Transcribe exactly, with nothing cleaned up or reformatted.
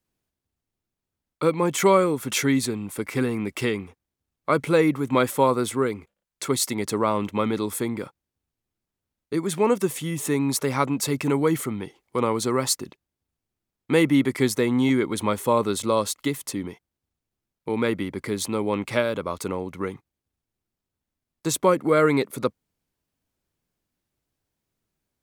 At my trial for treason for killing the king, I played with my father's ring, twisting it around my middle finger. It was one of the few things they hadn't taken away from me when I was arrested. Maybe because they knew it was my father's last gift to me. Or maybe because no one cared about an old ring. Despite wearing it for the